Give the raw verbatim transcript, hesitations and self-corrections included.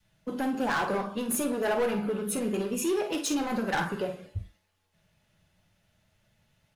Debutta in teatro, in seguito lavora in produzioni televisive e cinematografiche.